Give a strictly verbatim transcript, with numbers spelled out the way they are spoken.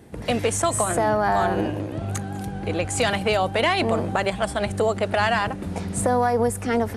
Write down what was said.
Empezó con, so, um, con lecciones de ópera y por mm. varias razones tuvo que parar. So I was kind of